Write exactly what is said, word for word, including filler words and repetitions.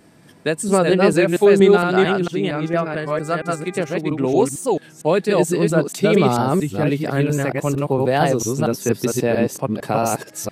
Letztes Mal sind wir sehr fulminant eingestiegen, haben wir gesagt, das geht ja schon gut los. So, heute ist unser Thema sicherlich eines der Kontroversesten, das wir bisher als Podcast